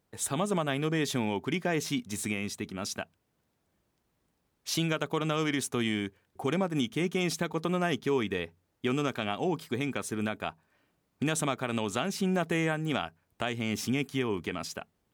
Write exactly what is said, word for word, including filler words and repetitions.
さまざまなイノベーションを繰り返し実現してきました。新型コロナウイルスというこれまでに経験したことのない脅威で世の中が大きく変化する中、皆様からの斬新な提案には大変刺激を受けました。